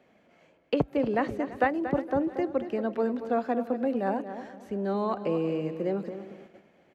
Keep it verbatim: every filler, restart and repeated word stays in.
Este enlace es tan importante porque no podemos trabajar en forma aislada, sino eh, tenemos que